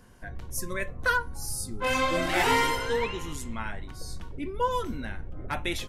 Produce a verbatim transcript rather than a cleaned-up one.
Se não é Tássio, o nerd de todos os mares. E Mona, a peixe